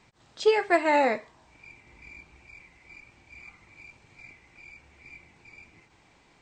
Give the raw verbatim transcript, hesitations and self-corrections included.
Cheer for her!